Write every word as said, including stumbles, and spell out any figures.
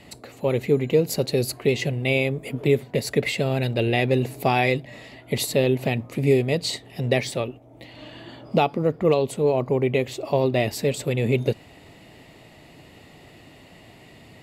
for a few details such as creation name, a brief description, and the label, file itself, and preview image, and that's all. The uploader tool also auto detects all the assets when you hit the